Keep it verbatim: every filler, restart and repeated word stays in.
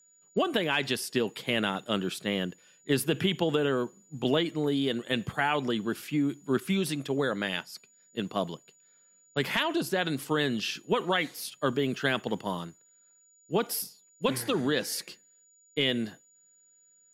One thing I just still cannot understand is the people that are blatantly and, and proudly refu- refusing to wear a mask in public. Like, how does that infringe? What rights are being trampled upon? What's what's the risk in